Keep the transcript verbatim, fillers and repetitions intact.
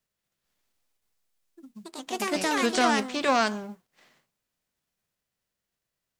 교정이 교정이 필요한 필요한